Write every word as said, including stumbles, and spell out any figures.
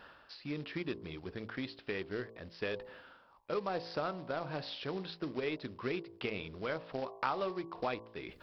He entreated me with increased favor, and said, O my son, thou hast shown us the way to great gain, wherefore Allah requite thee.